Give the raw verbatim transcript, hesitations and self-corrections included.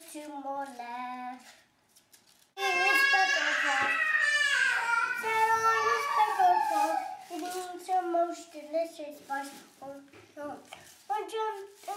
two more left. It's the most delicious spice.